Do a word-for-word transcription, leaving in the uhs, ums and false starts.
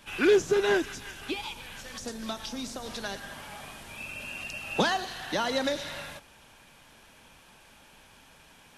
Listen it. Yeah. I'm sending Mach three sound tonight. Well, y'all hear me?